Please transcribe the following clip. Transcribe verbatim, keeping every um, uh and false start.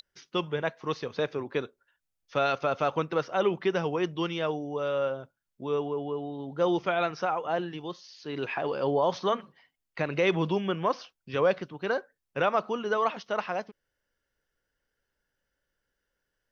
ستوب هناك في روسيا وسافر وكده. ف... ف... فكنت بساله كده هو ايه الدنيا و... و... و... وجو فعلا ساعه. قال لي بص الح... هو اصلا كان جايب هدوم من مصر جواكت وكده، رمى كل ده وراح اشترى حاجات